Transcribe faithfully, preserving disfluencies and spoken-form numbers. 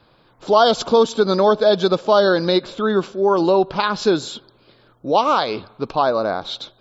Fly us close to the north edge of the fire and make three or four low passes. Why? The pilot asked.